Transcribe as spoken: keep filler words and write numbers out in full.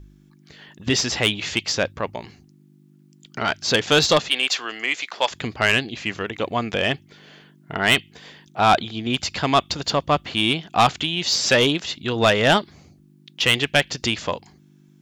this is how you fix that problem. Alright, so first off, you need to remove your cloth component if you've already got one there. Alright, uh, you need to come up to the top up here. After you've saved your layout, change it back to default.